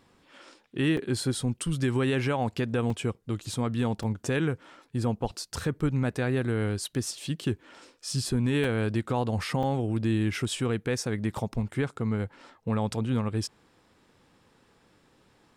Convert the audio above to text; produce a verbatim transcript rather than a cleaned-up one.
Et ce sont tous des voyageurs en quête d'aventure. Donc ils sont habillés en tant que tels, ils emportent très peu de matériel euh, spécifique, si ce n'est euh, des cordes en chanvre ou des chaussures épaisses avec des crampons de cuir, comme euh, on l'a entendu dans le récit.